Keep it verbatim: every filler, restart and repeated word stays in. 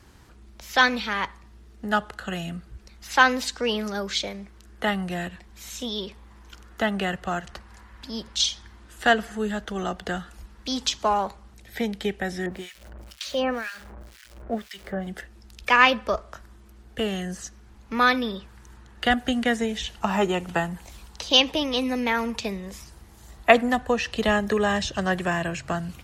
Sun hat. Napkrém. Sunscreen lotion. Tenger. Sea. Tengerpart. Beach. Felfújható labda. Beach ball. Fényképezőgép. Camera. Útikönyv. Guidebook. Pénz. Money. Kempingezés a hegyekben. Camping in the mountains. Egynapos kirándulás a nagyvárosban.